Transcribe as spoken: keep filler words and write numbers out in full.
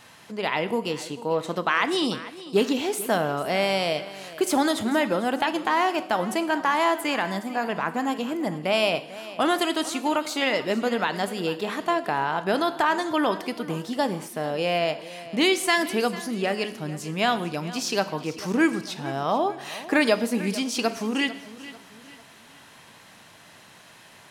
분들이 알고 계시고 저도 많이 얘기했어요. 예. 그 저는 정말 면허를 따긴 따야겠다, 언젠간 따야지라는 생각을 막연하게 했는데 얼마 전에 또 지구오락실 멤버들 만나서 얘기하다가 면허 따는 걸로 어떻게 또 내기가 됐어요. 예. 늘상 제가 무슨 이야기를 던지면 우리 영지 씨가 거기에 불을 붙여요. 그런 옆에서 유진 씨가 불을